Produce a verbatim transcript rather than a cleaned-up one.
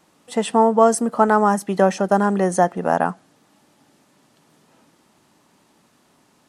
چشمامو باز میکنم و از بیدار شدنم لذت میبرم.